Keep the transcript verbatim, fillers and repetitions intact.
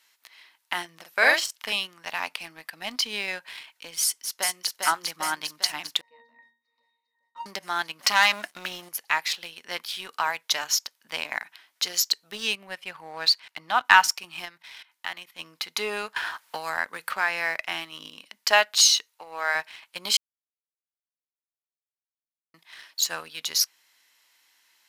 And the first thing that I can recommend to you is spend, spend undemanding spend, time spend. together. Undemanding time means actually that you are just there, just being with your horse and not asking him anything to do or require any touch or initiation. So you just